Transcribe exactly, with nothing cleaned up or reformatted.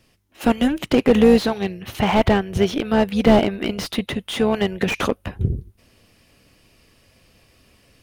Vernünftige Lösungen verheddern sich immer wieder im Institutionengestrüpp.